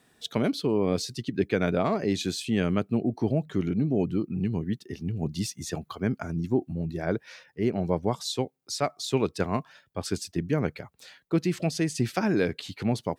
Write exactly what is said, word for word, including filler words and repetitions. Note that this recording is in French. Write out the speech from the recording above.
Je suis quand même sur euh, cette équipe de Canada et je suis euh, maintenant au courant que le numéro deux, le numéro huit et le numéro dix, ils sont quand même à un niveau mondial et on va voir sur- ça sur le terrain parce que c'était bien le cas. Côté français, c'est Fall qui commence par